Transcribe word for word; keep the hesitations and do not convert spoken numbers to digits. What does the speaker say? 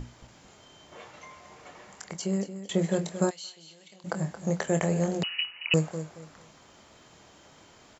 Где живет Вася Юренко, микрорайон Белый.